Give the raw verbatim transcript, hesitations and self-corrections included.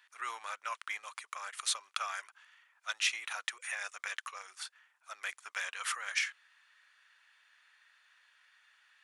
The room had not been occupied for some time, and she'd had to air the bedclothes and make the bed afresh.